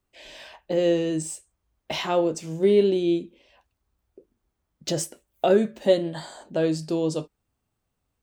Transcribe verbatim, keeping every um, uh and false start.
is how it's really just open those doors of